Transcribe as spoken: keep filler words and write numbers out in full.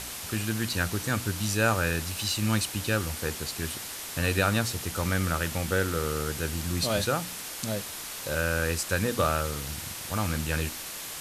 Plus de buts, il y a un côté un peu bizarre et difficilement explicable en fait, parce que l'année dernière c'était quand même la ribambelle, euh, David Luiz, ouais. tout ça. Ouais. Euh, et cette année, bah, euh, voilà, on aime bien les